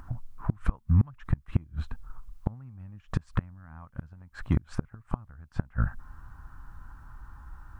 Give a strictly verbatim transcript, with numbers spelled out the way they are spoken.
who felt much confused, only managed to stammer out as an excuse that her father had sent her.